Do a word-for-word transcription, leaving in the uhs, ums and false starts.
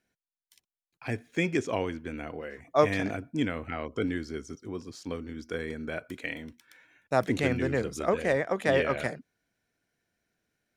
I think it's always been that way, and Okay. I you know how the news is, it was a slow news day, and that became, That I think, the became the news of news. the day. Okay, okay, Yeah. okay.